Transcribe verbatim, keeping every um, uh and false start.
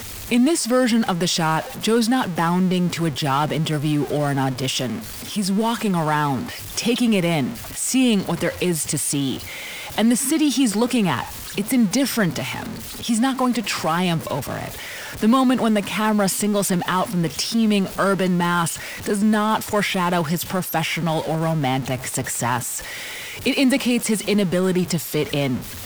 In this version of the shot, Joe's not bounding to a job interview or an audition. He's walking around, taking it in, seeing what there is to see. And the city he's looking at, it's indifferent to him. He's not going to triumph over it. The moment when the camera singles him out from the teeming urban mass does not foreshadow his professional or romantic success. It indicates his inability to fit in,